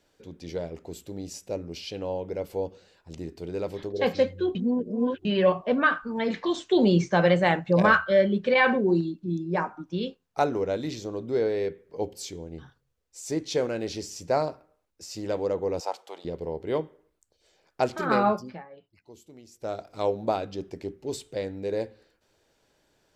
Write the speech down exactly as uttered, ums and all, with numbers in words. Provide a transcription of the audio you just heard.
tutti, cioè al costumista, allo scenografo, al direttore della Cioè, fotografia. c'è tutto un giro. E ma mm, il costumista, per esempio, Eh, ma eh, li crea lui gli abiti? allora, lì ci sono due opzioni. Se c'è una necessità, si lavora con la sartoria proprio, Ah, altrimenti ok. il costumista ha un budget che può spendere